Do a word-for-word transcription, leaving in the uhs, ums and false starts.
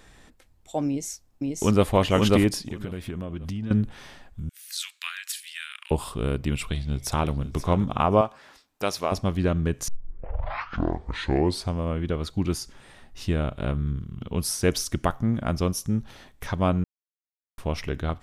Promis. Unser Vorschlag Unser steht, ihr könnt euch wie immer bedienen, sobald wir auch äh, dementsprechende Zahlungen bekommen. Aber das war es mal wieder mit Shows. Haben wir mal wieder was Gutes hier ähm, uns selbst gebacken. Ansonsten kann man Vorschläge gehabt.